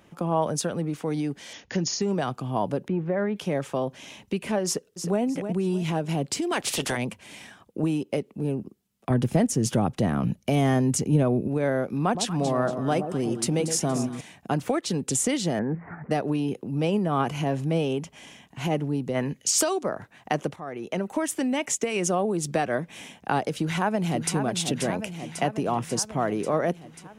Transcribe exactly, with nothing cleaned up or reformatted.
alcohol and certainly before you consume alcohol. But be very careful, because when we have had too much to drink, we it, we our defenses drop down, and you know we're much, much more likely, likely to make some, some unfortunate decisions that we may not have made had we been sober at the party. And of course, the next day is always better uh, if you haven't had you too haven't much had, to drink had, at the office party or at